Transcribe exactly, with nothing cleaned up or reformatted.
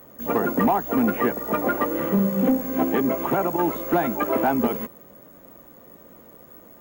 Expert marksmanship, incredible strength, and the